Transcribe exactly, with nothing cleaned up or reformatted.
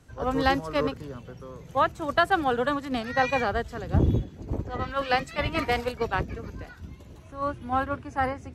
अब हम लंच करने यहाँ पे तो बहुत छोटा सा मॉल रोड है, मुझे नैनीताल का ज़्यादा अच्छा लगा। तो अब हम लोग लंच करेंगे, then will go back to hotel. So mall road के सारे